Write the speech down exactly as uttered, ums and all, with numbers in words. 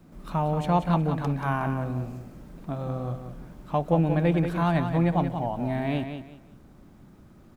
เขาชอบทำบุญทำทานมึงเออเขากลัวมึงไม่ได้กินข้าวเห็นพวกนี้ผอมๆไง